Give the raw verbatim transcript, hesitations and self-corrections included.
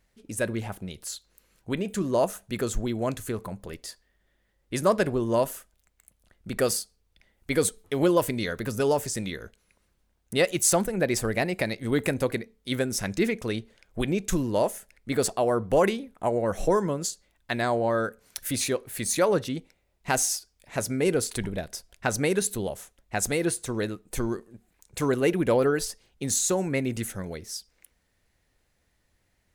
is that we have needs. We need to love because we want to feel complete. It's not that we love because because we love in the air, because the love is in the air. Yeah, it's something that is organic, and we can talk it even scientifically. We need to love because our body, our hormones, and our physio- physiology has has made us to do that, has made us to love, has made us to re- to re- to relate with others in so many different ways.